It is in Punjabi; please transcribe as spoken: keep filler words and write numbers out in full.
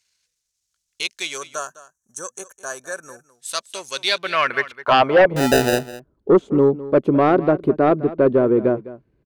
ਇੱਕ ਯੋਧਾ ਜੋ ਇੱਕ ਟਾਈਗਰ ਨੂੰ ਸਭ ਤੋਂ ਵਧੀਆ ਬਣਾਉਣ ਵਿੱਚ ਕਾਮਯਾਬ ਹੁੰਦਾ ਹੈ, ਉਸ ਨੂੰ ਪਚਮਾਰ ਦਾ ਖਿਤਾਬ ਦਿੱਤਾ ਜਾਵੇਗਾ।